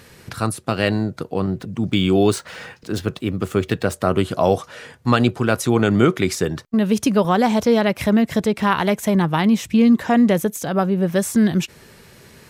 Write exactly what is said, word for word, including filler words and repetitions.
transparent und dubios. Es wird eben befürchtet, dass dadurch auch Manipulationen möglich sind. Eine wichtige Rolle hätte ja der Kreml-Kritiker Alexei Nawalny spielen können. Der sitzt aber, wie wir wissen, im